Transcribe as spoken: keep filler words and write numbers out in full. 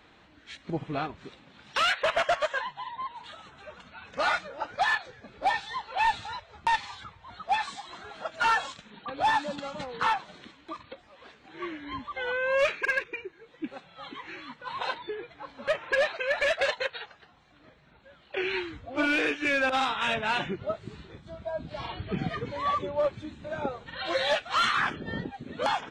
Vou lá.不是的，海南。就在家，你们要给我去掉。